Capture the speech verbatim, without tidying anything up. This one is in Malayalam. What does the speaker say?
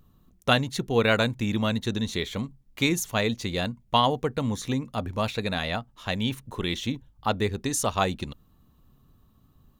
തനിച്ച് പോരാടാൻ തീരുമാനിച്ചതിനുശേഷം കേസ് ഫയൽ ചെയ്യാൻ പാവപ്പെട്ട മുസ്ലിം അഭിഭാഷകനായ ഹനീഫ് ഖുറേഷി അദ്ദേഹത്തെ സഹായിക്കുന്നു.